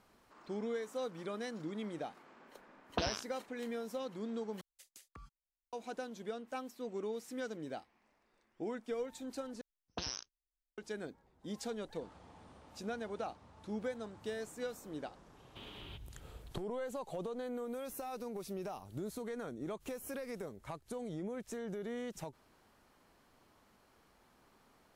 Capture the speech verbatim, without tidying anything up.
도로에서 밀어낸 눈입니다. 날씨가 풀리면서 눈 녹음 화단 주변 땅속으로 스며듭니다. 올겨울 춘천 지역 는 이천여 톤, 지난해보다 두 배 넘게 쓰였습니다. 도로에서 걷어낸 눈을 쌓아둔 곳입니다. 눈 속에는 이렇게 쓰레기 등 각종 이물질들이 적